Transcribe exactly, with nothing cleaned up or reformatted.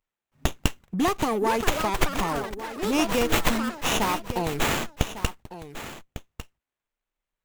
Black and white fat cow wey get two sharp horns.